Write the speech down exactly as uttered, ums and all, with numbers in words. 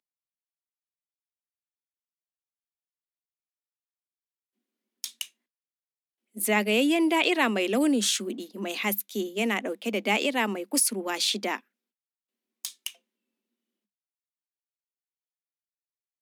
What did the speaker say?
Zagayayyen da'ira mai launin shuɗi mai haske yana ɗauke da da'ira mai kusurwa shida.